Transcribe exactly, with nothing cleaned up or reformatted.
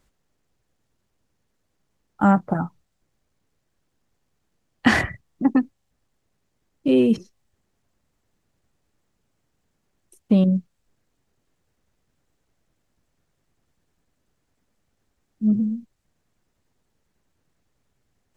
Ah, tá. Ixi, sim. Uhum.